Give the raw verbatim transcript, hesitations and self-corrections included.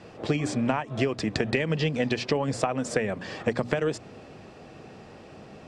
pleads not guilty to damaging and destroying Silent Sam, a Confederate